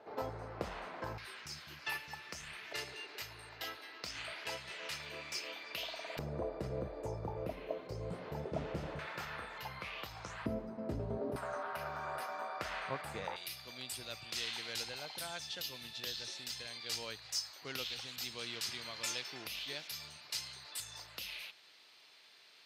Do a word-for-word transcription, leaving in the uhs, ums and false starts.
Ok, comincio ad aprire il livello della traccia, comincerete a sentire anche voi quello che sentivo io prima con le cuffie.